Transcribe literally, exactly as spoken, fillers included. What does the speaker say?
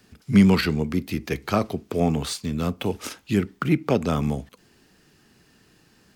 Mi možemo biti itekako ponosni na to jer pripadamo